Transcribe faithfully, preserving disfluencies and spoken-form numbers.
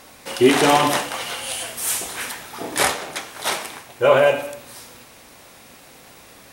Keep going. Go ahead.